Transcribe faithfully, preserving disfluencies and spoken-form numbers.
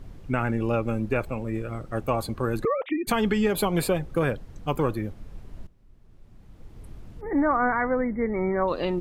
nine eleven, definitely our, our thoughts and prayers. Tanya B, you have something to say? Go ahead. I'll throw it to you. No, I really didn't, you know, and